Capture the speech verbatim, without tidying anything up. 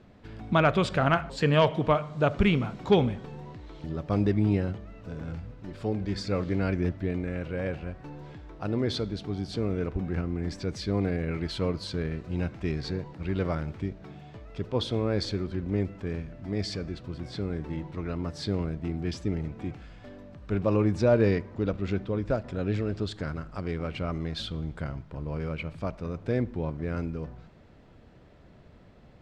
Ma la Toscana se ne occupa da prima. Come? La pandemia, eh, i fondi straordinari del P N R R hanno messo a disposizione della pubblica amministrazione risorse inattese, rilevanti, che possono essere utilmente messe a disposizione di programmazione di investimenti per valorizzare quella progettualità che la Regione Toscana aveva già messo in campo. Lo aveva già fatto da tempo, avviando